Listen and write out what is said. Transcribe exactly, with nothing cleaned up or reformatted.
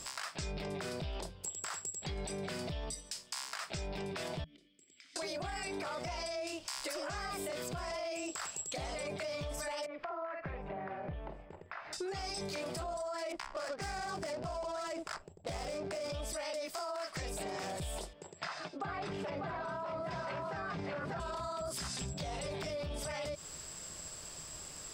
We work all day to us it's play, getting things ready for Christmas, making toys for girls and boys, getting things ready for Christmas, bikes and dolls and socks and dolls, getting things ready.